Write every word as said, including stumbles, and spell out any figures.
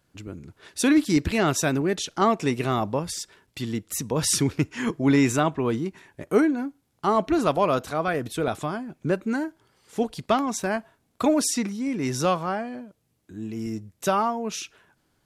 Celui qui est pris en sandwich entre les grands boss puis les petits boss ou les, ou les employés, bien, eux, là, en plus d'avoir leur travail habituel à faire, maintenant, il faut qu'ils pensent à concilier les horaires, les tâches